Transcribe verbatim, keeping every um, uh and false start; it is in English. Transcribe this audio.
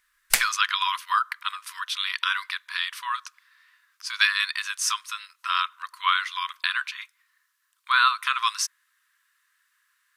Feels like a lot of work, and unfortunately I don't get paid for it. So then, is it something that requires a lot of energy? Well, kind of on the